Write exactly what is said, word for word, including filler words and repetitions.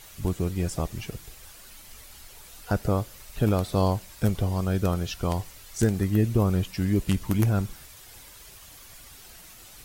بزرگی حساب می شد. حتی کلاس‌ها، امتحانات دانشگاه، زندگی دانشجویی و بیپولی هم